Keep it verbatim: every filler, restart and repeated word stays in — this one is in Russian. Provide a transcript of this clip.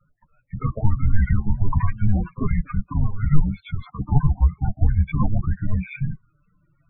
Такое доверие было рождено в столице той уверенностью, с которой вы выполните работу комиссии.